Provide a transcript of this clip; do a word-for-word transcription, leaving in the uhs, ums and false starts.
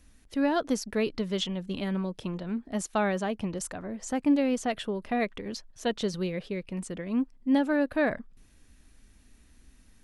Throughout this great division of the animal kingdom, as far as I can discover, secondary sexual characters, such as we are here considering, never occur.